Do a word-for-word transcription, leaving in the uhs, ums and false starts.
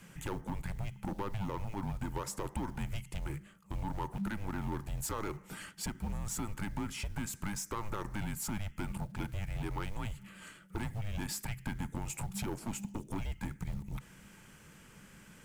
au contribuit probabil la numărul devastator de victime în urma cutremurelor din țară, se pun însă întrebări și despre standardele țării pentru clădirile mai noi. Regulile stricte de construcție au fost ocolite prin